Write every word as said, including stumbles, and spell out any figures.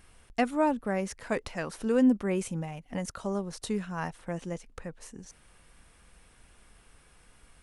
Everard Grey's coattails flew in the breeze he made, and his collar was too high for athletic purposes.